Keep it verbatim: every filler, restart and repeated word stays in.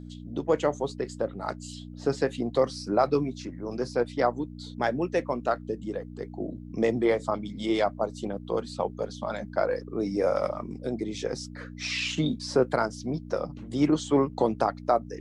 după ce au fost externați, să se fi întors la domiciliu, unde să fie avut mai multe contacte directe cu membrii ai familiei, aparținători sau persoane care îi uh, îngrijesc și să transmită virusul contactat de